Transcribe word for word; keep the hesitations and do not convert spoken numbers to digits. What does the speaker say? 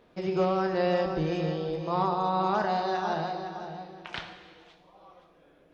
گل بیمار